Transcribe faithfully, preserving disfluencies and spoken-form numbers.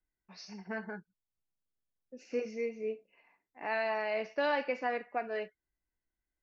O sea, sí, sí, sí. Eh, esto hay que saber cuándo.